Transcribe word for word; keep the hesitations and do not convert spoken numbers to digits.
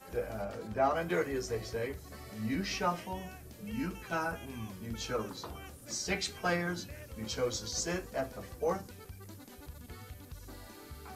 uh, down and dirty, as they say. You shuffle, you cut, mm. you chose six players, you chose to sit at the fourth